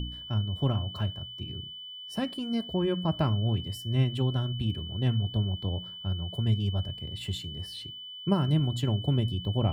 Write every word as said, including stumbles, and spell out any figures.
あの、ホラーを描いたっていう。最近ね、こういうパターン多いですね。ジョーダン・ピールもね、もともと、あの、コメディ畑出身ですし。まあね、もちろんコメディとホラー